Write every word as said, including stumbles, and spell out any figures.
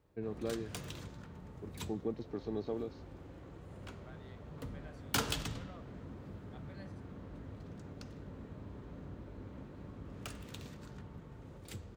En Outlier. Porque ¿con cuántas personas hablas? Vale, apenas sí. Bueno, apenas